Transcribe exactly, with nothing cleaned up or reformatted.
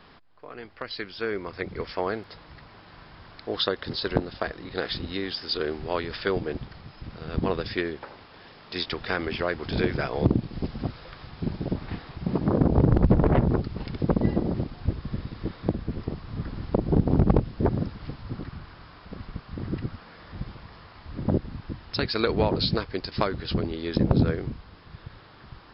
Quite an impressive zoom, I think you'll find. Also considering the fact that you can actually use the zoom while you're filming. Uh, one of the few digital cameras you're able to do that on. It takes a little while to snap into focus when you're using the zoom.